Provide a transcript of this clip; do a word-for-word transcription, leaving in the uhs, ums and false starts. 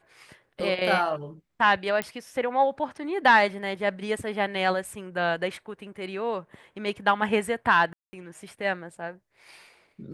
Total. Sabe, eu acho que isso seria uma oportunidade, né, de abrir essa janela, assim, da, da escuta interior e meio que dar uma resetada, assim, no sistema, sabe?